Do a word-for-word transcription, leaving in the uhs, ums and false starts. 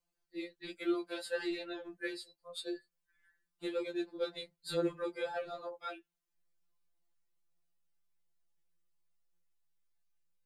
de, de que lo que hace ahí en la empresa, entonces, ¿qué es lo que te toca a ti? Solo creo que es algo normal.